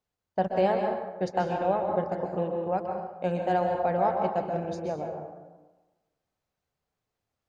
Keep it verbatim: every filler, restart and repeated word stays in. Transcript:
Tartean, festa giroa, bertako produktuak, egitarau oparoa eta promozioa bar.